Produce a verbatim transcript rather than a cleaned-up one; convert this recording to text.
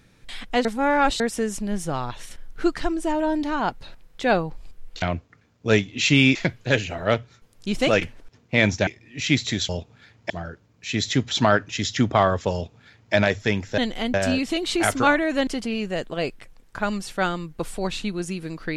As Varrosh versus N'Zoth, who comes out on top? Joe. Down. Like, she... Azshara. You think? Like, hands down. She's too small. Smart. She's too smart. She's too powerful. And I think that... And, and that do you think she's smarter than entity that, like, comes from before she was even created?